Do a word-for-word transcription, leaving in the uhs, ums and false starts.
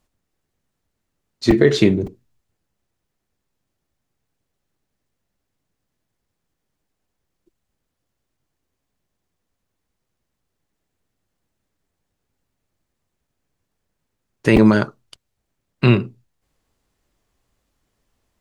Divertido. Tem uma. Hum,